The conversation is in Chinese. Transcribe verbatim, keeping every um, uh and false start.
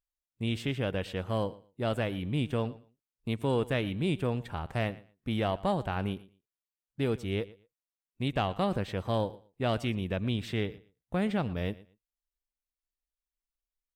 你施舍的时候，要在隐秘中，你父在隐秘中查看，必要报答你。六节，你祷告的时候，要进你的密室，关上门。